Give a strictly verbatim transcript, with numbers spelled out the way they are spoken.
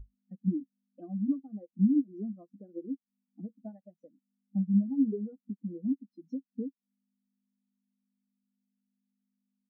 à tout le monde. Et en voulant parler à tout le monde, en disant je vais en super vélo, en fait, tu parles à personne. En général, l'erreur que font les gens, c'est de se dire que